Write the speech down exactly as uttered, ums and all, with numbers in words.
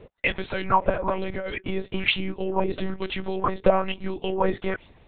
episode not that long ago is if you always do what you've always done, you'll always get